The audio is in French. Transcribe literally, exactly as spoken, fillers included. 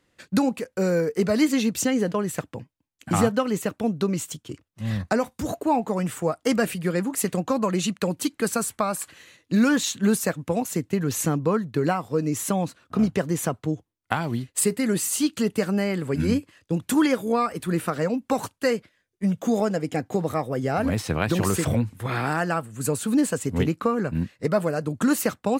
Donc, euh, eh ben, les Égyptiens, ils adorent les serpents. Ils ah. adorent les serpents domestiqués. Mmh. Alors pourquoi, encore une fois ? Eh bien, figurez-vous que c'est encore dans l'Égypte antique que ça se passe. Le, le serpent, c'était le symbole de la Renaissance, comme ah. il perdait sa peau. Ah oui. C'était le cycle éternel, vous voyez. Mmh. Donc tous les rois et tous les pharaons portaient une couronne avec un cobra royal. Oui, c'est vrai, donc, sur le c'est... front. Voilà, vous vous en souvenez, ça c'était oui. l'école. Mmh. Et ben voilà, donc le serpent,